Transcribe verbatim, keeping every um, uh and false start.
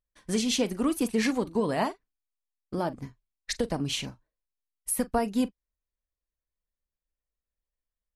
защищать грудь, если живот голый, а? Ладно, что там еще? Сапоги